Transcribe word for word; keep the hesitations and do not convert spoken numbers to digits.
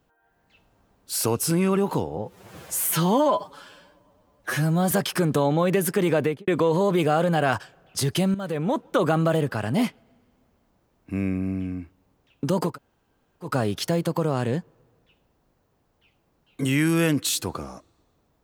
卒業旅行？そう。熊崎くんと思い出作りができるご褒美があるなら受験までもっと頑張れるからね。うーん。どこかどこか行きたいところある？遊園地とか。